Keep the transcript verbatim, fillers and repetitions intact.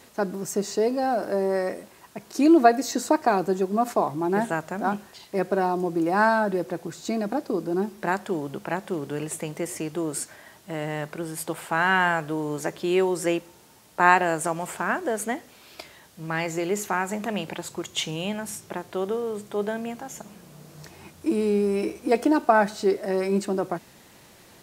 Sabe, você chega, é, aquilo vai vestir sua casa de alguma forma, né? Exatamente. Tá? É para mobiliário, é para cortina, é para tudo, né? Para tudo, para tudo. Eles têm tecidos é, para os estofados, aqui eu usei para as almofadas, né? Mas eles fazem também para as cortinas, para todo, toda a ambientação. E, e aqui na parte é, íntima da parte